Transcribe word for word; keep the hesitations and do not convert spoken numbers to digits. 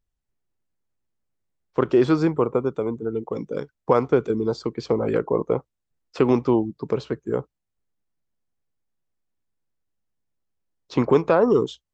Porque eso es importante también tenerlo en cuenta, ¿eh? ¿Cuánto determinas tú que sea una vida corta? Según tu, tu perspectiva. ¿Cincuenta años?